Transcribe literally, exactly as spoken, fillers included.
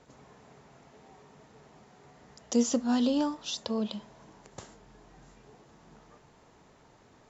ты заболел что ли